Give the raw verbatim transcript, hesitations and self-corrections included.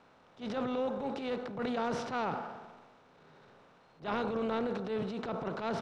कि जब लोगों की एक बड़ी आस्था जहाँ गुरु नानक देव जी का प्रकाश